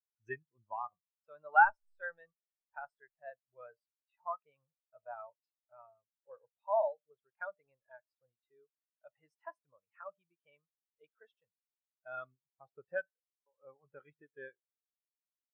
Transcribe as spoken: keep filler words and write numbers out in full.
sind und waren. So in the last sermon, Pastor Ted was talking about, um, or, or Paul was recounting in Acts twenty-two of his testimony, how he became a Christian. Um, Pastor Ted uh, unterrichtete